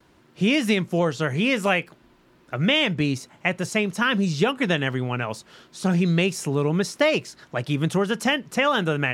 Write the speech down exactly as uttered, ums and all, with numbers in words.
He is the enforcer. He is like a man beast. At the same time, he's younger than everyone else. So he makes little mistakes, like even towards the ten- tail end of the match.